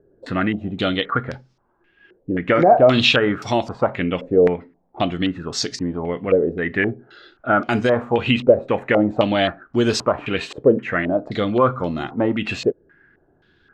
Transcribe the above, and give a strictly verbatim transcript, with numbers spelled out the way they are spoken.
and I need you to go and get quicker. You know, go yeah. go and shave half a second off your one hundred meters or sixty meters or whatever it is they do. Um, and therefore, he's best off going somewhere with a specialist sprint trainer to go and work on that. Maybe just